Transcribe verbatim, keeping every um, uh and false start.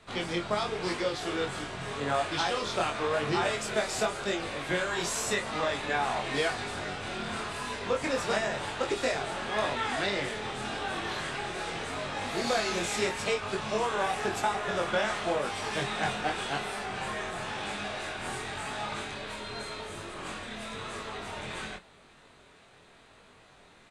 And he probably goes for the, you know, the showstopper right here. I expect something very sick right now. Yeah. Look at his head. Look at that. Oh, man. We might even see it take the corner off the top of the backboard.